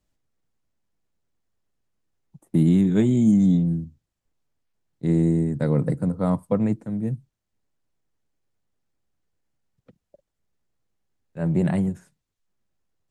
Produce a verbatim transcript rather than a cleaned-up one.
Sí, oye, y, eh, ¿te acordás cuando jugábamos Fortnite también? También años.